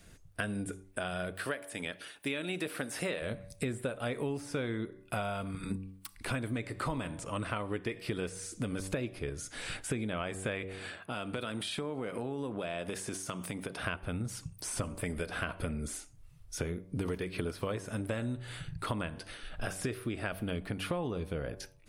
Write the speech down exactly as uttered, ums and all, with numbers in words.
and uh, correcting it. The only difference here is that I also um, kind of make a comment on how ridiculous the mistake is. So, you know, I say, um, but I'm sure we're all aware this is something that happens, something that happens. So the ridiculous voice, and then comment as if we have no control over it.